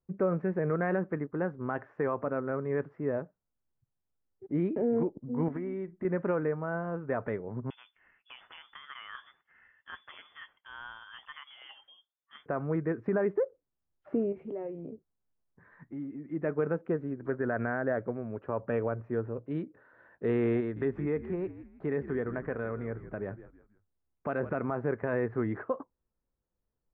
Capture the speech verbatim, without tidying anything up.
Entonces, en una de las películas, Max se va para la universidad y Gu- Mm, Goofy tiene problemas de apego. Está muy... de- ¿Sí la viste? sí, sí la vi. Y, y te acuerdas que sí, pues de la nada le da como mucho apego ansioso y eh, decide que quiere estudiar una carrera universitaria para estar más cerca de su hijo.